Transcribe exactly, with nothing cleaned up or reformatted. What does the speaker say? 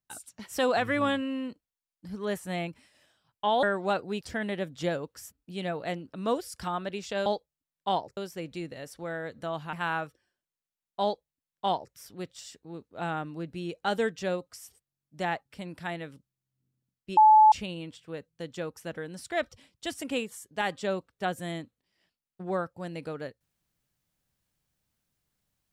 So everyone listening, all are what we alternative jokes, you know, and most comedy shows, alt, alt those they do this where they'll have alt alts, which um, would be other jokes that can kind of be changed with the jokes that are in the script, just in case that joke doesn't work when they go to